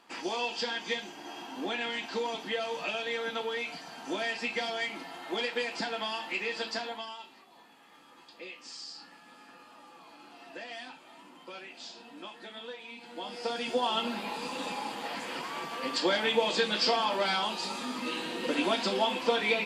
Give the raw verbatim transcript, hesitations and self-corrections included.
World champion, winner in Kuopio earlier in the week. Where's he going? Will it be a telemark? It is a telemark. It's there, but it's not going to lead. one thirty-one. It's where he was in the trial round, but he went to one thirty-eight.